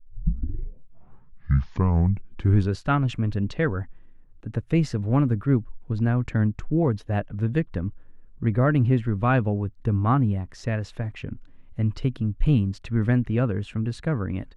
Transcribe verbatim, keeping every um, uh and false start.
He found, to his astonishment and terror, that the face of one of the group was now turned towards that of the victim, regarding his revival with demoniac satisfaction, and taking pains to prevent the others from discovering it.